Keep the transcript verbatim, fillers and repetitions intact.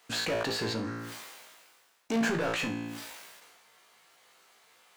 skepticism. Introduction.